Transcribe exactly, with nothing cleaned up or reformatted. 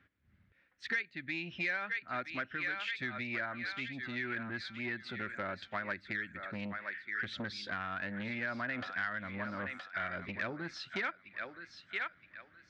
It's great to be here. Uh, it's my privilege to be um, speaking to you in this weird sort of uh, twilight period between Christmas uh, and New Year. My name's Aaron. I'm one of uh, the elders here.